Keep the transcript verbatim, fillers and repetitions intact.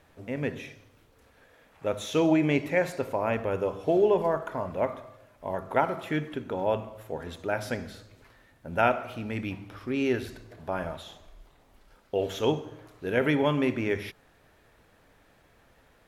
an image, that so we may testify by the whole of our conduct our gratitude to God for his blessings, and that he may be praised by us. Also, that everyone may be assured